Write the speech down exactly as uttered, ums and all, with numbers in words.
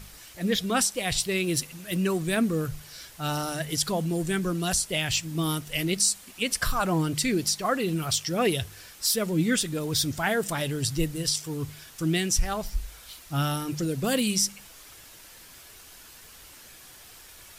And this mustache thing is in November. Uh, it's called Movember Mustache Month, and it's it's caught on too. It started in Australia several years ago with some firefighters did this for, for men's health, um, for their buddies.